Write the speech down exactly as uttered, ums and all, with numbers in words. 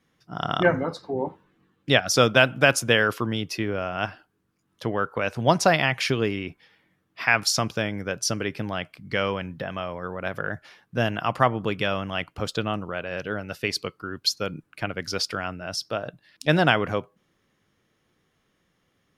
Um, yeah, that's cool. Yeah, so that that's there for me to uh, to work with. Once I actually have something that somebody can like go and demo or whatever, then I'll probably go and like post it on Reddit or in the Facebook groups that kind of exist around this. But and then I would hope